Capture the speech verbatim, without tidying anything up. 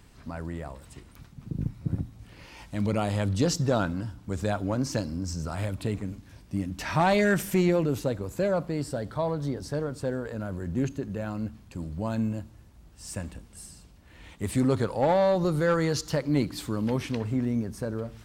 my reality. Right? And what I have just done with that one sentence is I have taken the entire field of psychotherapy, psychology, et cetera, et cetera, and I've reduced it down to one sentence. If you look at all the various techniques for emotional healing, et cetera,